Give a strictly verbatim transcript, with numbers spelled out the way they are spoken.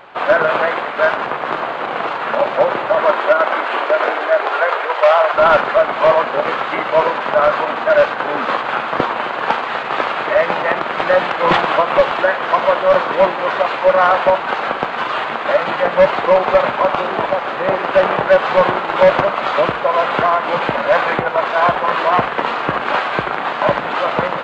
veramente non possiamo lasciarci nel regio guarda al volo del simbolo usato ciascun e nell'infilento quando c'è Commodore volto s'apporato e in ottobre fatto scelta in verso lungo sotto la sago e regalato là